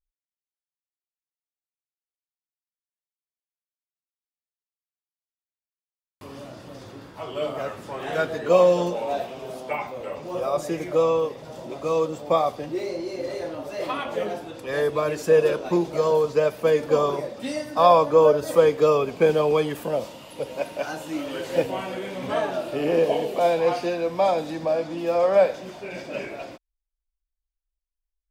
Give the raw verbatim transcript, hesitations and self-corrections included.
I love got, you got the gold. Y'all see the gold? The gold is popping. Everybody say that poop gold is that fake gold. All gold is fake gold, depending on where you're from. I see it. Yeah, if you find that shit in the mountains, you might be all right.